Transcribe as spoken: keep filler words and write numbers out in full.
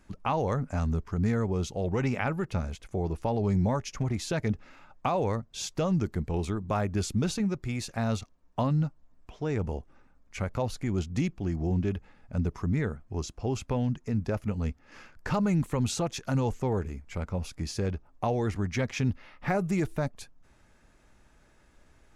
hour, and the premiere was already advertised for the following March twenty-second, Auer stunned the composer by dismissing the piece as unplayable. Tchaikovsky was deeply wounded, and the premiere was postponed indefinitely. Coming from such an authority, Tchaikovsky said, Auer's rejection had the effect